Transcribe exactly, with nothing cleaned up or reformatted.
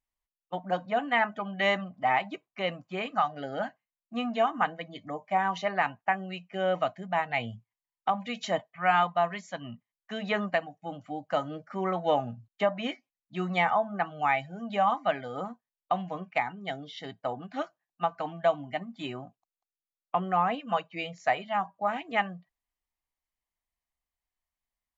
Một đợt gió nam trong đêm đã giúp kiềm chế ngọn lửa, nhưng gió mạnh và nhiệt độ cao sẽ làm tăng nguy cơ vào thứ Ba này. Ông Richard Brown Barrison, cư dân tại một vùng phụ cận Coolawon, cho biết dù nhà ông nằm ngoài hướng gió và lửa, ông vẫn cảm nhận sự tổn thất mà cộng đồng gánh chịu. Ông nói mọi chuyện xảy ra quá nhanh.